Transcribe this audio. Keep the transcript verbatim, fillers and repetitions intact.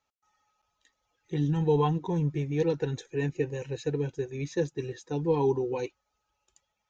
El nuevo banco impidió la transferencia de reservas de divisas del Estado a Uruguay.